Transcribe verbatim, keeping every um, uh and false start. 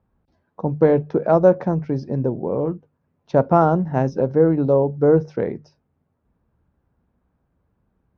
Compared to other countries in the world, Japan has a very low birth rate.